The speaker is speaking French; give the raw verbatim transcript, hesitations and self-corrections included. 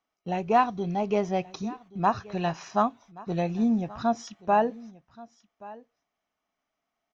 La gare de Nagasaki marque la fin de la ligne principale.